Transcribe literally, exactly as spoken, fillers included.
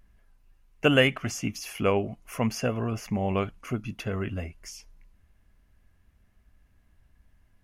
The lake receives flow from several smaller tributary lakes.